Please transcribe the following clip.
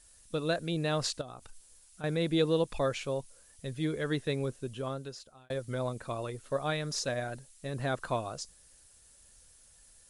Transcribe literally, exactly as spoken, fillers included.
But let me now stop. I may be a little partial, and view everything with the jaundiced eye of melancholy, for I am sad, and have cause.